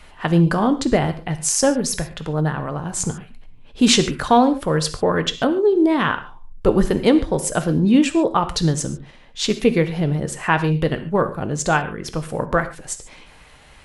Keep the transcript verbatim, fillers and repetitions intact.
having gone to bed at so respectable an hour last night. He should be calling for his porridge only now. But with an impulse of unusual optimism, she figured him as having been at work on his diaries before breakfast.